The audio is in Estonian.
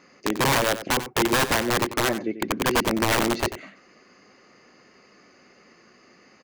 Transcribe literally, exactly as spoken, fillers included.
ei taha, et Trump ei võida Ameerika Ühendriikide presidendivalimisi.